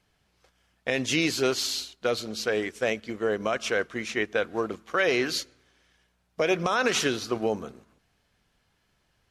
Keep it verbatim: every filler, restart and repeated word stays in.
And Jesus doesn't say, thank you very much, I appreciate that word of praise, but admonishes the woman.